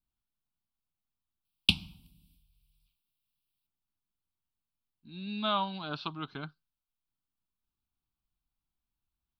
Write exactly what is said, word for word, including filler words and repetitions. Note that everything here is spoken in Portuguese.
Não, é sobre o quê?